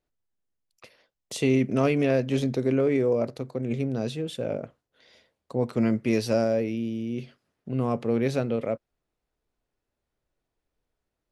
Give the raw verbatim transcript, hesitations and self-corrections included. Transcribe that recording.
Sí, no, y mira, yo siento que lo vivo harto con el gimnasio, o sea, como que uno empieza y uno va progresando rápido.